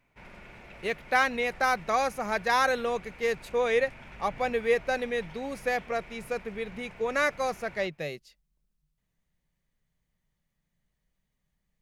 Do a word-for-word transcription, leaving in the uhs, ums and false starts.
एकटा नेता दस हजार लोककेँ छोड़ि अपन वेतनमे दू सए प्रतिशत वृद्धि कोना कऽ सकैत अछि?